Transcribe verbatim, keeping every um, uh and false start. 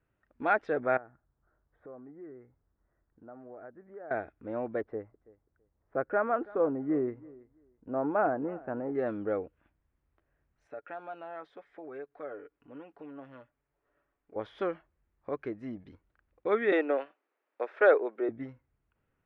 Makyerɛba, sɔɔ me yie, na mewɔ ade bi a me wo bɛkyɛ. Sakraman sɔɔ no yie, na ɔmaa ne nsane yɛɛ mbrɛw. Sakraman ara so fowee kɔr mununkum no ho wɔ sor hɔ kedii bi. Owie no, ɔfrɛɛ obirɛbi.